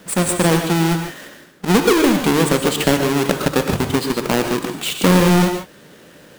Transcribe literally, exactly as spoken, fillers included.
Says that I do. Really what I do is I just try to read a couple pages of the Bible each day.